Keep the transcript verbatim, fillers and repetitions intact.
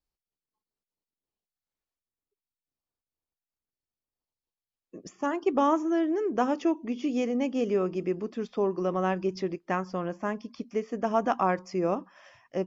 Sanki bazılarının daha çok gücü yerine geliyor gibi bu tür sorgulamalar geçirdikten sonra sanki kitlesi daha da artıyor.